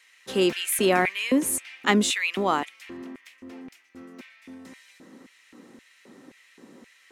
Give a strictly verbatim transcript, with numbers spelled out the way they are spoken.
K V C R News, I'm Sharina Watt.